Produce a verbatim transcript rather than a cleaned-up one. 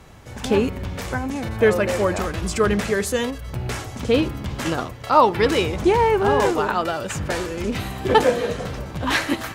Kate? Brown hair. There's oh, like there four Jordans. Jordan Pearson. Kate? No. Oh, really? Yay, oh, wow, that was surprising.